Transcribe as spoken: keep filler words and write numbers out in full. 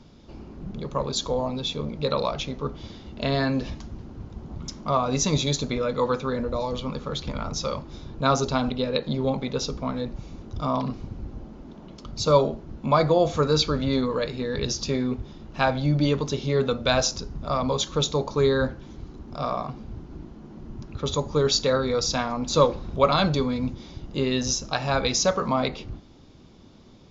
you'll probably score on this. You'll get a lot cheaper. And uh, these things used to be like over three hundred dollars when they first came out, so now's the time to get it. You won't be disappointed. Um, so my goal for this review right here is to have you be able to hear the best, uh, most crystal clear, uh, crystal clear stereo sound. So what I'm doing is I have a separate mic